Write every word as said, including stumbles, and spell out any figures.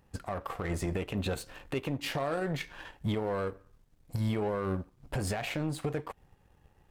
are crazy. They can just, they can charge your, your possessions with a